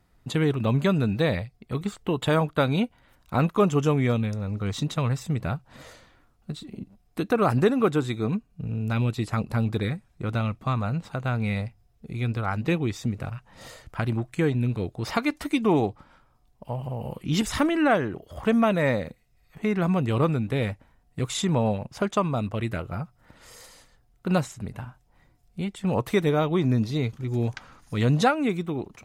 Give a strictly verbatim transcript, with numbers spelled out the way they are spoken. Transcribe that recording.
전체회의로 넘겼는데 여기서 또 자유한국당이 안건조정위원회라는 걸 신청을 했습니다. 뜻대로 안 되는 거죠, 지금. 음, 나머지 장, 당들의 여당을 포함한 사당의 의견대로 안 되고 있습니다. 발이 묶여 있는 거고 사개특위도 어, 이십삼 일 날 오랜만에 회의를 한번 열었는데 역시 뭐 설전만 벌이다가 끝났습니다. 이게 지금 어떻게 돼가고 있는지 그리고 뭐 연장 얘기도